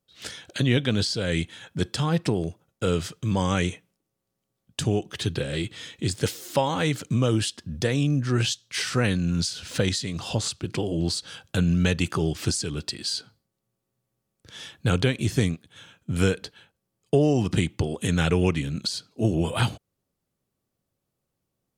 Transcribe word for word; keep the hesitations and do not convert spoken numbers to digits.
And you're going to say, the title of my talk today is the five most dangerous trends facing hospitals and medical facilities. Now, don't you think that all the people in that audience, oh, wow,